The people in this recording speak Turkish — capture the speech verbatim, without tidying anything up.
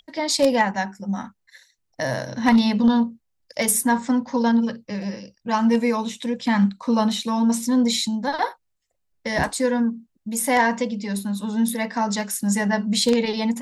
şey geldi aklıma. Ee, Hani bunun esnafın kullanıl e, randevuyu oluştururken kullanışlı olmasının dışında e, atıyorum bir seyahate gidiyorsunuz, uzun süre kalacaksınız ya da bir şehire yeni